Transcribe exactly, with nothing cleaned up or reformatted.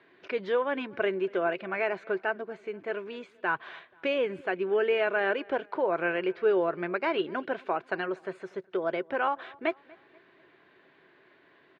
Che giovane imprenditore che magari ascoltando questa intervista pensa di voler ripercorrere le tue orme, magari non per forza nello stesso settore, però met-